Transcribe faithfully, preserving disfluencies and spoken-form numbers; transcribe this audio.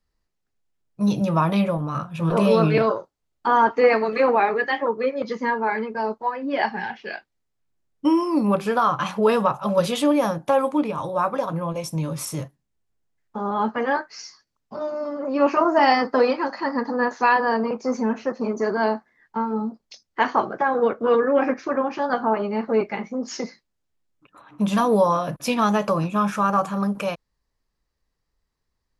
你你玩那种吗？什么我我没猎鱼？有啊，对，我没有玩过，但是我闺蜜之前玩那个光夜，好像是。嗯，我知道。哎，我也玩，我其实有点代入不了，我玩不了那种类型的游戏。啊，反正嗯，有时候在抖音上看看他们发的那个剧情视频，觉得嗯还好吧。但我我如果是初中生的话，我应该会感兴趣。你知道我经常在抖音上刷到他们给